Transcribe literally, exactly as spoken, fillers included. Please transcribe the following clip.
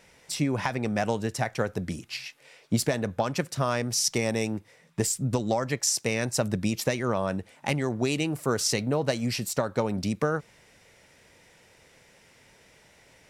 to having a metal detector at the beach. You spend a bunch of time scanning this, the large expanse of the beach that you're on, and you're waiting for a signal that you should start going deeper.